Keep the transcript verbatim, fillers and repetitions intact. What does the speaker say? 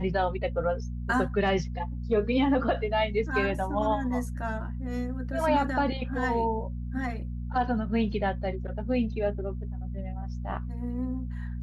り座を見た頃くらいしか記憶には残ってないんですけれども。そうなんですか。えー、私でもやっぱりこう、はいはい、アートの雰囲気だったりとか雰囲気はすごく楽しめました。えー